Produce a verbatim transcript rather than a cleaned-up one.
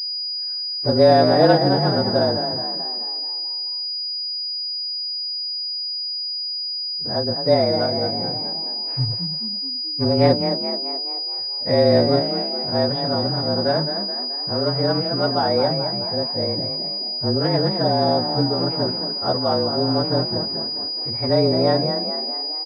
طب يا ايه رايك ان احنا نبدا الهدف بتاعي بعدين بجد. آه، بص انا يا باشا لو هنروح الغردقة هنروح يوم مثلا اربع ايام ثلاث ليالي. هنروح يا باشا فندق مثلا اربع نجوم مثلا في في الحنين يعني.